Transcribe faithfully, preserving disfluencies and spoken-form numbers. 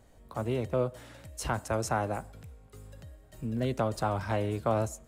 嗰啲亦都拆走晒啦。呢度就係個